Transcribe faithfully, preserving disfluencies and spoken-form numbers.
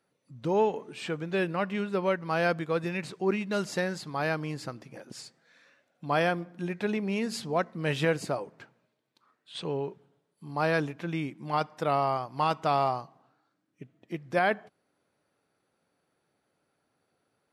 Though Sri Aurobindo has not used the word Maya because in its original sense Maya means something else. Maya literally means what measures out. So Maya literally, Matra, Mata, it, it that